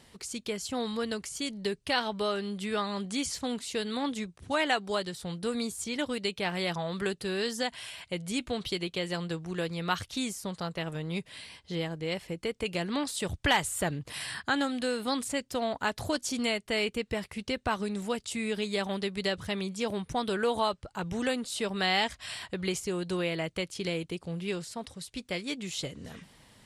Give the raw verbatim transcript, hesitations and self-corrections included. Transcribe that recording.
Intoxication au monoxyde de carbone due à un dysfonctionnement du poêle à bois de son domicile rue des Carrières en Ambleteuse. Dix pompiers des casernes de Boulogne et Marquise sont intervenus. G R D F était également sur place. Un homme de vingt-sept ans à trottinette a été percuté par une voiture hier en début d'après-midi rond-point de l'Europe à Boulogne-sur-Mer. Blessé au dos et à la tête, il a été conduit au centre hospitalier du Chêne.